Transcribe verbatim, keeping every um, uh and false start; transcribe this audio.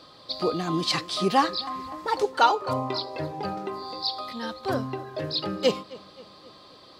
Buat nama Syakira, madu kau. Kenapa? Eh,